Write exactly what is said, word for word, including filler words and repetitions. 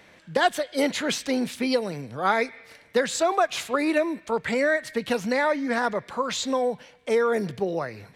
That's an interesting feeling, right? There's so much freedom for parents because now you have a personal errand boy,